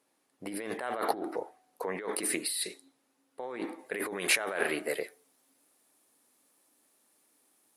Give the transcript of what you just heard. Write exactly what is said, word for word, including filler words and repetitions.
Diventava cupo, con gli occhi fissi, poi ricominciava a ridere.